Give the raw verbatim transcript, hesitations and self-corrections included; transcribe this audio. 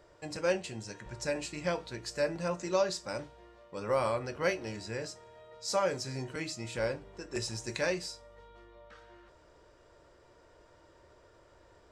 interventions that could potentially help to extend healthy lifespan? Well, there are, and the great news is, science is increasingly showing that this is the case.